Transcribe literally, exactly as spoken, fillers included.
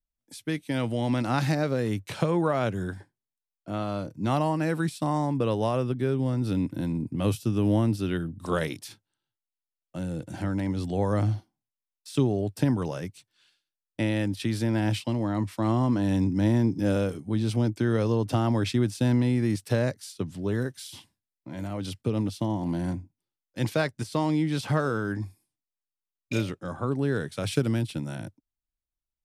speaking of woman, I have a co-writer, uh, not on every song, but a lot of the good ones and, and most of the ones that are great. Uh, her name is Laura Sewell Timberlake, and she's in Ashland, where I'm from. And man, uh, we just went through a little time where she would send me these texts of lyrics, and I would just put them to song, man. In fact, the song you just heard, those are her lyrics. I should have mentioned that.